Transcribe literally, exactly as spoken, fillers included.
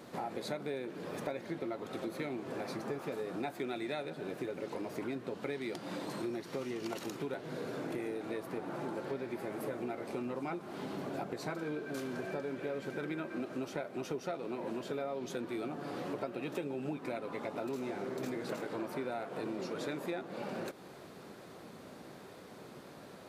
A pesar de estar escrito en la Constitución la existencia de nacionalidades, es decir, el reconocimiento previo de una historia y de una cultura que les, de, les puede diferenciar de una región normal, a pesar de, de estar empleado ese término, no, no, se, ha, no se ha usado, ¿no? no se le ha dado un sentido, ¿no? Por tanto, yo tengo muy claro que Cataluña tiene que ser reconocida en su esencia.